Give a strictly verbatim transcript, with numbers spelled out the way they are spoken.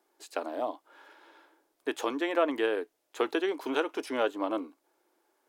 쓰잖아요. 근데 전쟁이라는 게 절대적인 군사력도 중요하지만은